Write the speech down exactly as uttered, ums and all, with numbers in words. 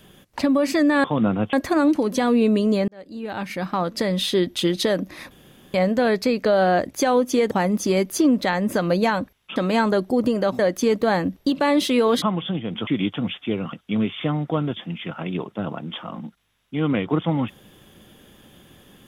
陈博士，那后呢？那特朗普将于明年的一月二十号正式执政，年的这个交接环节进展怎么样？什么样的固定的阶段？一般是由特朗普胜选之后，距离正式接任，因为相关的程序还有待完成。因为美国的总统